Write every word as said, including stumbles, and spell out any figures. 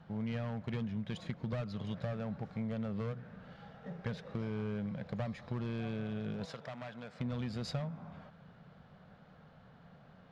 A União criou-nos muitas dificuldades, o resultado é um pouco enganador. Penso que acabámos por acertar mais na finalização.